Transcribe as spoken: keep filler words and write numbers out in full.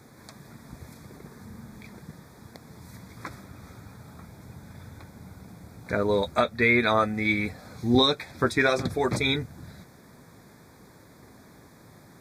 Got a little update on the look for two thousand fourteen.